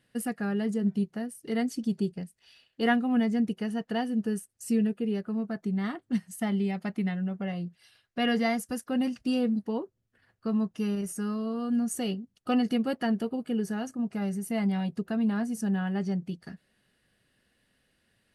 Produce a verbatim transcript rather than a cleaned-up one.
le sacaba las llantitas, eran chiquiticas, eran como unas llanticas atrás, entonces si uno quería como patinar, salía a patinar uno por ahí. Pero ya después con el tiempo, como que eso, no sé, con el tiempo de tanto como que lo usabas, como que a veces se dañaba y tú caminabas y sonaba la llantica.